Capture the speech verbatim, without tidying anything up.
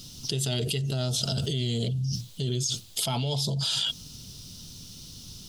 de saber que estás, eh, eres famoso.